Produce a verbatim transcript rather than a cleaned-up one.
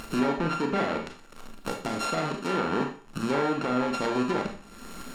He opens the bag, but by some error, no guards are within.